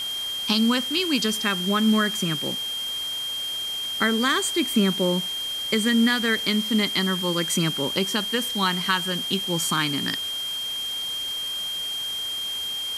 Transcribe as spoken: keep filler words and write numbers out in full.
Hang with me, we just have one more example. Our last example is another infinite interval example, except this one has an equal sign in it.